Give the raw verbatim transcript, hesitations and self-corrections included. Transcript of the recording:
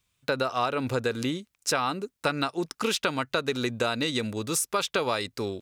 ಆಟದ ಆರಂಭದಲ್ಲಿ ಚಾಂದ್ ತನ್ನ ಉತ್ಕೃಷ್ಟ ಮಟ್ಟದಲ್ಲಿದ್ದಾನೆ ಎಂಬುದು ಸ್ಪಷ್ಟವಾಯಿತು.